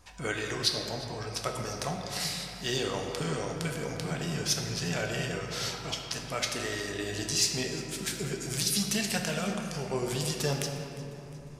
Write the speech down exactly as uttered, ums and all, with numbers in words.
Euh, les lots sont en vente pour je ne sais pas combien de temps. Et euh, on, peut, on, peut, on peut aller euh, s'amuser à aller, euh, alors peut-être pas acheter les, les, les disques, mais visiter le catalogue pour euh, visiter un petit peu.